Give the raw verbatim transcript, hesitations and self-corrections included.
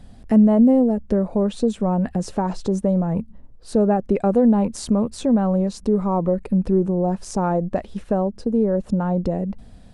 And then they let their horses run as fast as they might, so that the other knight smote Sir Melias through hauberk and through the left side, that he fell to the earth nigh dead.